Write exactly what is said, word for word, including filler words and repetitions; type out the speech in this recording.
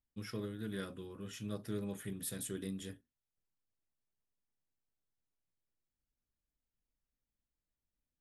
Olmuş olabilir ya, doğru. Şimdi hatırladım o filmi sen söyleyince.